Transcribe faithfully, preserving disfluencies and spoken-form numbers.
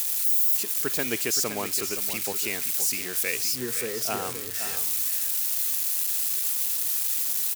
pretend to kiss pretend someone to kiss so that someone people so that can't people see your face. Your face. Um, yeah. um,